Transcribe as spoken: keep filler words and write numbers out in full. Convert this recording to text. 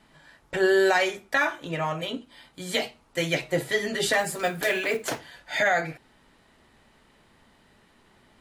Pleita, ingen aning. Jätte, jättefin. Det känns som en väldigt hög